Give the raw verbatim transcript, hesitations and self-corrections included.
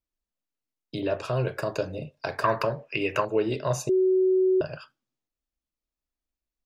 Il apprend le cantonais à Canton et est envoyé enseigner au séminaire.